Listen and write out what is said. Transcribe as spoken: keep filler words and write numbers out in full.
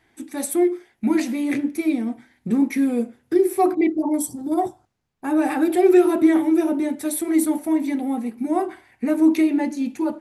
De toute façon, moi, je vais hériter, hein. Donc, euh, une fois que mes parents seront morts, ah ouais, ah ouais, on verra bien, on verra bien. De toute façon, les enfants, ils viendront avec moi. L'avocat, il m'a dit, toi,